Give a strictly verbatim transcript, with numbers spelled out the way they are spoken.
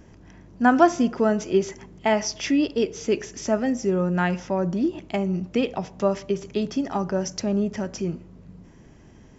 Number Sequence is S three eight six seven zero nine four D and date of birth is eighteen August twenty thirteen